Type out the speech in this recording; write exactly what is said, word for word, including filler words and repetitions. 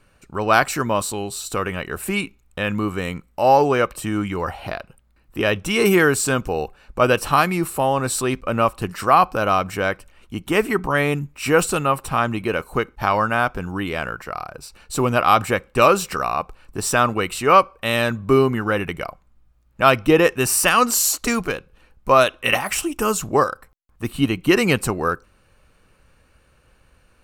Relax your muscles starting at your feet and moving all the way up to your head. The idea here is simple. By the time you've fallen asleep enough to drop that object, you give your brain just enough time to get a quick power nap and re-energize. So when that object does drop, the sound wakes you up and boom, you're ready to go. Now I get it, this sounds stupid, but it actually does work. The key to getting it to work